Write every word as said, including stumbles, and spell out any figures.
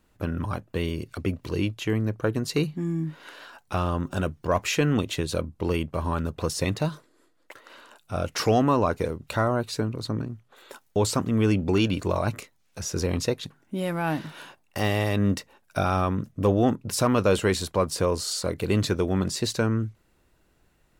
and might be a big bleed during the pregnancy, mm. um, an abruption, which is a bleed behind the placenta, uh, trauma like a car accident or something, or something really bleedy like a caesarean section. Yeah, right. And um, the wo- some of those rhesus blood cells uh, get into the woman's system,